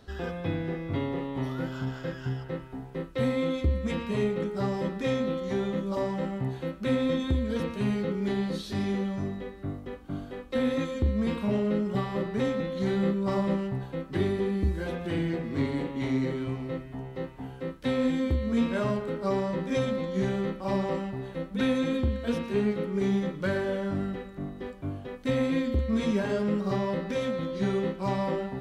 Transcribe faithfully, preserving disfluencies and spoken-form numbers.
Pygmy pig, how big you are, big as pygmy seal. Pygmy corn, how big you are, big as pygmy eel. Pygmy elk, how big you are, big as pygmy bear. Pygmy yam, how big you are,